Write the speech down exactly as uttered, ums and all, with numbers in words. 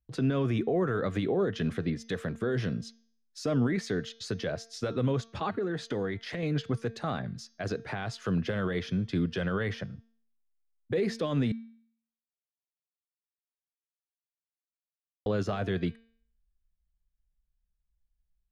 to know the order of the origin for these different versions. Some research suggests that the most popular story changed with the times as it passed from generation to generation. Based on the as either the